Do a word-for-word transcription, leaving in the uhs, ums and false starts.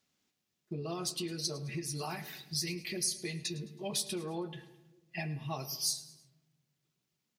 The last years of his life Zenker spent in Oosterode am Harz.